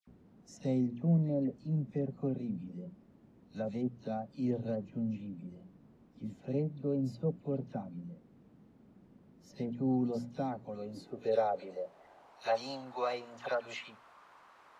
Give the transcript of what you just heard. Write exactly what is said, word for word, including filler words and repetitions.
Sei il tunnel impercorribile, la vetta irraggiungibile, il freddo insopportabile. Sei tu l'ostacolo insuperabile, la lingua intraducibile.